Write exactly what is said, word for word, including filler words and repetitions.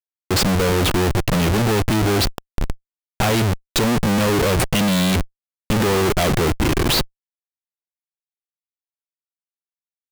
some of those with plenty of indoor theaters. I don't know of any indoor outdoor theaters.